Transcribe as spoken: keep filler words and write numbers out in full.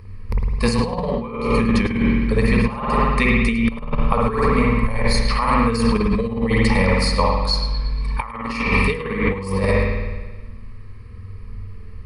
There's a lot more work you could do, but if you'd like to dig deeper, I'd recommend perhaps trying this with more retail stocks. Our initial theory was that